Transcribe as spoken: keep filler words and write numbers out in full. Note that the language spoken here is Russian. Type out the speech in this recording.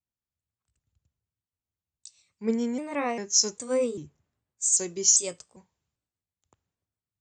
Мне не нравятся твои собеседку.